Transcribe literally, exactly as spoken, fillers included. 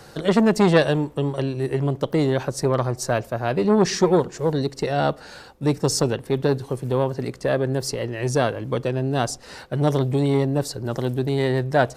ايش النتيجة المنطقية اللي راح تصير وراها السالفة هذه؟ اللي هو الشعور، شعور الاكتئاب، ضيق الصدر، فيبدأ يدخل في دوامة الاكتئاب النفسي، الانعزال، البعد عن الناس، النظرة الدونية للنفس، النظرة الدونية للذات.